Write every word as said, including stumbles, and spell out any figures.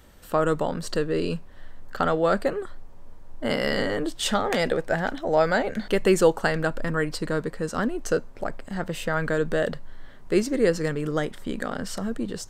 photobombs to be kind of working. And Charmander with the hat. Hello, mate. Get these all claimed up and ready to go because I need to like have a shower and go to bed. These videos are going to be late for you guys, so I hope you just